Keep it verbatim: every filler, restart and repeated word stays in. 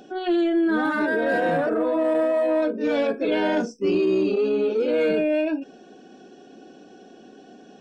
на грудь кресты.